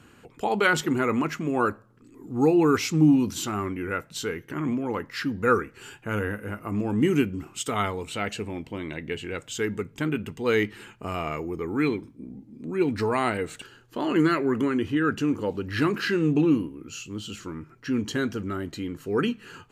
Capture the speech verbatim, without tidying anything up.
Paul Bascom had a much more roller smooth sound, you'd have to say, kind of more like Chu Berry. Had a, a more muted style of saxophone playing, I guess you'd have to say, but tended to play uh, with a real, real drive. Following that, we're going to hear a tune called The Junction Blues. This is from June tenth of nineteen forty.